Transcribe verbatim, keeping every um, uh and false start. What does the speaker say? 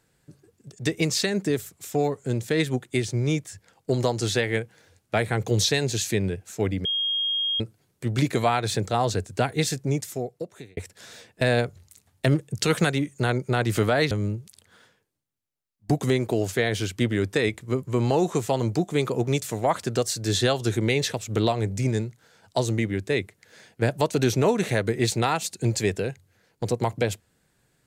de incentive voor een Facebook is niet om dan te zeggen, wij gaan consensus vinden voor die mensen. Publieke waarden centraal zetten. Daar is het niet voor opgericht. Uh, en terug naar die, naar, naar die verwijzing. Boekwinkel versus bibliotheek. We, we mogen van een boekwinkel ook niet verwachten dat ze dezelfde gemeenschapsbelangen dienen als een bibliotheek. We, wat we dus nodig hebben is naast een Twitter, want dat mag best